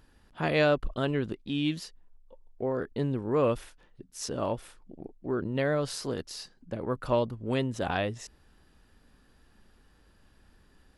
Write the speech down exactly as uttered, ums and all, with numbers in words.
High up under the eaves or in the roof itself were narrow slits that were called wind's eyes.